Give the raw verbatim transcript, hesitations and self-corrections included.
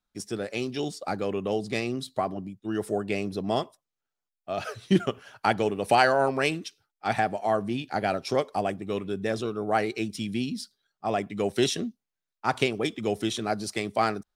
to the Angels. I go to those games, probably three or four games a month. Uh, you know, I go to the firearm range. I have an R V. I got a truck. I like to go to the desert and ride A T Vs. I like to go fishing. I can't wait to go fishing. I just can't find